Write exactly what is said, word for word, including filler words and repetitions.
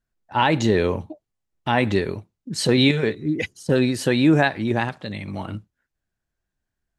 I do. I do. So you so you so you have you have to name one.